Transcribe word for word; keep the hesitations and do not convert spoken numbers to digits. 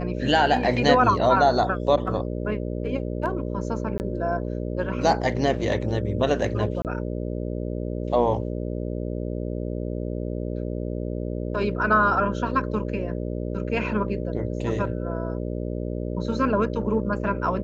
يعني في لا لا في دول أجنبي، اه لا لا بره. عربية مخصصة لل- للرحلات لا أجنبي أجنبي، بلد أوروبا أجنبي. بقى. اه طيب أنا أرشح لك تركيا. تركيا حلوة جدا في تركيا. السفر، آه، خصوصا لو انتوا جروب مثلا او